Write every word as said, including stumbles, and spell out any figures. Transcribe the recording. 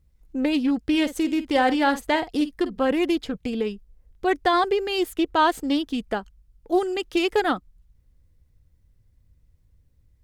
में यूपीऐस्ससी दी त्यारी आस्तै इक ब'रे दी छुट्टी लेई, पर तां बी में इसगी पास नेईं कीता। हून में केह् करां?